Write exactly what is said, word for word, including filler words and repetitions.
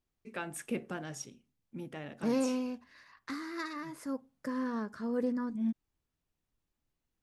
時間つけっぱなしみたいな感じ。えー、ああ、そっか。香りのうん